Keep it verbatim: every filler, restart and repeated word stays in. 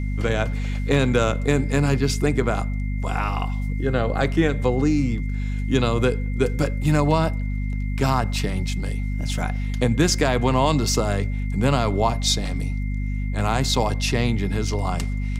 that. And, uh, and, and I just think about, wow, you know, I can't believe, you know, that, that, but you know what? God changed me. That's right. And this guy went on to say, and then I watched Sammy, and I saw a change in his life.